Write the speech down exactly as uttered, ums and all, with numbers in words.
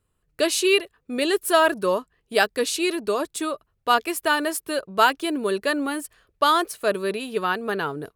کٔشیٖر مِلہٕ ژار دۄہ یا کٔشیٖر دۄہ چھُ پاکِستانس تہٕ باقین مُلکن منٛز پانٛژھ فروری یِوان مناونہٕ۔